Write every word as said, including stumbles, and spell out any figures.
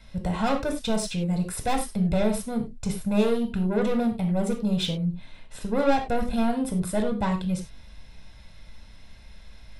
With a helpless gesture that expressed embarrassment, dismay, bewilderment, and resignation, threw up both hands and settled back in his